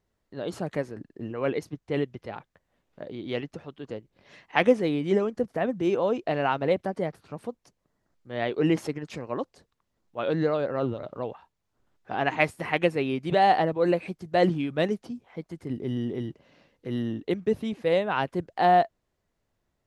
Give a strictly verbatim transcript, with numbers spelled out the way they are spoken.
ناقصها كذا اللي هو الاسم التالت بتاعك، يا ريت تحطه تاني. حاجه زي دي لو انت بتتعامل باي اي، انا العمليه بتاعتي هتترفض، ما هيقول لي السيجنتشر غلط، وهيقول لي روح روح روح. فانا حاسس حاجه زي دي بقى، انا بقول لك حته بقى الهيومانيتي، حته ال ال ال الامباثي، فاهم؟ هتبقى